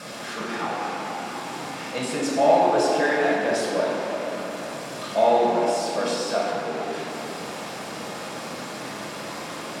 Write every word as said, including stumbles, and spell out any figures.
for power. And since all of us carry that, guess what? All of us are susceptible